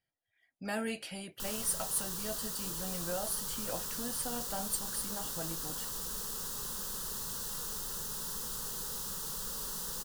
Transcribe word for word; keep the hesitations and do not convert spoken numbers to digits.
Mary Kay Place absolvierte die University of Tulsa, dann zog sie nach Hollywood.